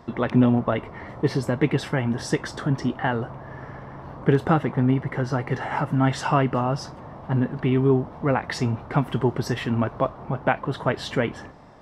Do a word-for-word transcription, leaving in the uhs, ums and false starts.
look like a normal bike. This is their biggest frame, the six twenty L. But it's perfect for me because I could have nice high bars and it would be a real relaxing, comfortable position. My, my back was quite straight.